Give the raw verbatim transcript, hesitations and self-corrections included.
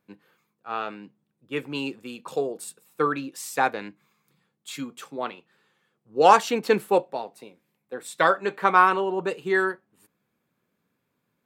Um, give me the Colts thirty-seven to twenty. Washington football team. They're starting to come on a little bit here.